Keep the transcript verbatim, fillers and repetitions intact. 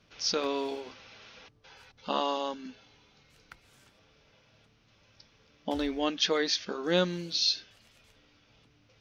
So, um, only one choice for rims.